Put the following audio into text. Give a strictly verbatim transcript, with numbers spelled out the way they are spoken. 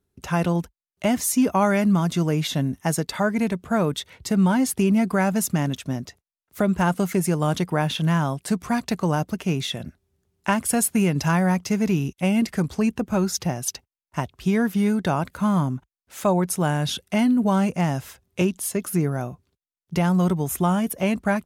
titled F C R N Modulation as a Targeted Approach to Myasthenia Gravis Management, From Pathophysiologic Rationale to Practical Application. Access the entire activity and complete the post-test at peerview.com forward slash NYF860. Downloadable slides and practice